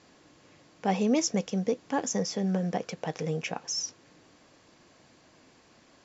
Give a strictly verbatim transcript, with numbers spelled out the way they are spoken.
but he missed making big bucks and soon went back to peddling drugs